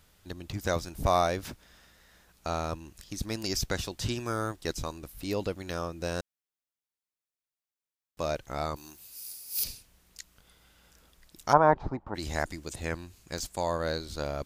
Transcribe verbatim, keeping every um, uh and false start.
him in two thousand five. Um, he's mainly a special teamer, gets on the field every now and then, but um, I'm actually pretty happy with him as far as uh,